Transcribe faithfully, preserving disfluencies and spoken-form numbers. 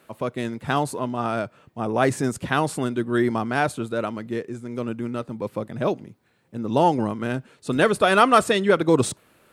a fucking counsel, my my licensed counseling degree, my master's that I'm gonna get isn't gonna do nothing but fucking help me in the long run, man. So never start. And I'm not saying you have to go to school